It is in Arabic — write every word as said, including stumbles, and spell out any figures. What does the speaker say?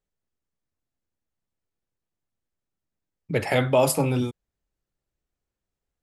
بتحب اصلا